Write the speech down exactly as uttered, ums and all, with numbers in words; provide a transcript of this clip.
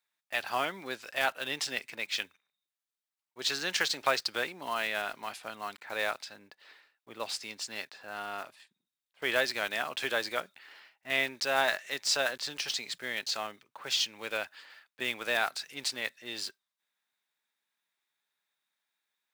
at home without an internet connection, which is an interesting place to be. My uh, my phone line cut out and we lost the internet uh, three days ago now, or two days ago, and uh, it's uh, it's an interesting experience. I question whether being without internet is